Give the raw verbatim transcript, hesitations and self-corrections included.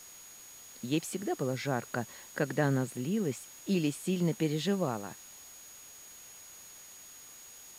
Ей всегда было жарко, когда она злилась или сильно переживала.